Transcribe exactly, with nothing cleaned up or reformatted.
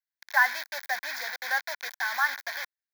शादी के सभी जरूरतों के सामान सहित